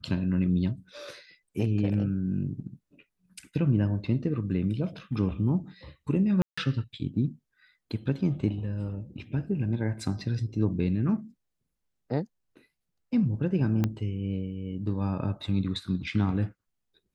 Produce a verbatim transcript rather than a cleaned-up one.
che non è mia. E, Ok. mh, però mi dà continuamente problemi. L'altro giorno pure mi aveva lasciato a piedi che praticamente il, il padre della mia ragazza non si era sentito bene, no? Mm? E mo praticamente doveva, ha bisogno di questo medicinale.